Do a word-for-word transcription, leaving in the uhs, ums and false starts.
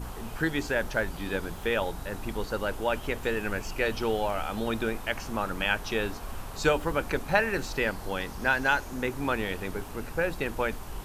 previously I've tried to do them and failed, and people said like, well, I can't fit it in my schedule, or I'm only doing X amount of matches. So from a competitive standpoint, not not making money or anything, but from a competitive standpoint,